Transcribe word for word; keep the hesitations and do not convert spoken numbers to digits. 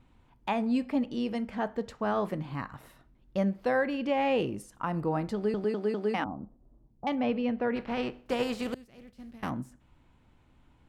And you can even cut the twelve in half. In thirty days, I'm going to lose, lose, lose pounds. And maybe in thirty pay, days, you lose eight or ten pounds.